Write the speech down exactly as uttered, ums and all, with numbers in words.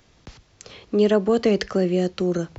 не работает клавиатура